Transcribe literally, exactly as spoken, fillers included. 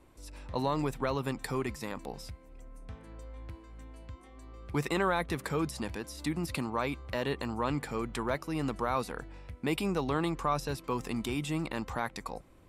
along with relevant code examples. With interactive code snippets, students can write, edit, and run code directly in the browser, making the learning process both engaging and practical.